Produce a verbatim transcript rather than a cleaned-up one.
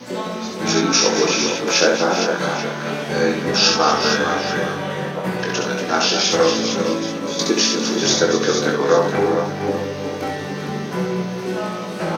Jeżeli już ogłosimy przetarg, już mamy nasze środki w styczniu dwudziestego piątego roku.